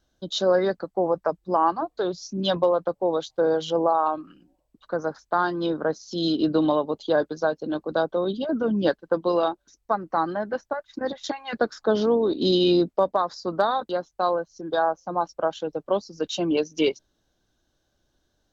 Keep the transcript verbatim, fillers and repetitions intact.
человек какого-то плана, то есть не было такого, что я жила в Казахстане, в России и думала, вот я обязательно куда-то уеду. Нет, это было спонтанное достаточно решение, так скажу. И попав сюда, я стала себя сама спрашивать вопросы, зачем я здесь.